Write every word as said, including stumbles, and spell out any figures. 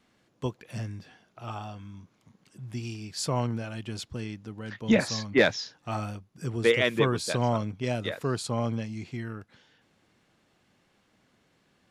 booked end. Um, the song that I just played, the Red Bone yes, song. Yes, uh, it was they the first song. song. Yeah, the yes. first song that you hear.